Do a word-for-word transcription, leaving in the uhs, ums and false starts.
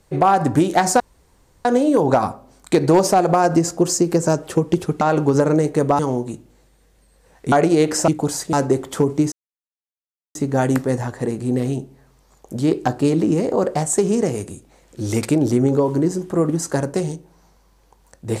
बाद भी ऐसा नहीं होगा कि दो साल बाद इस कुर्सी के साथ छोटी छोटी साल गुजरने के बाद होगी गाड़ी, एक साल कुर्सी बाद एक छोटी सी गाड़ी पैदा करेगी। नहीं, ये अकेली है और ऐसे ही रहेगी। लेकिन लिविंग ऑर्गेनिज्म प्रोड्यूस करते हैं।